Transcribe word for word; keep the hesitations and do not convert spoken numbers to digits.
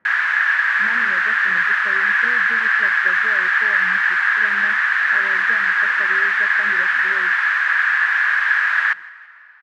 Mani Nyagasani dusaba umukuru w'igihugu cyacu waduhaye ko wamushyikiramo abajyanafata beza kandi bashoboye